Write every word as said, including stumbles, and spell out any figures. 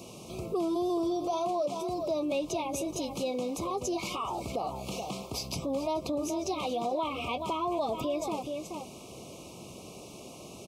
呜，把我住的美甲师姐姐人超级好的，除了涂指甲油外，还帮我贴上贴上。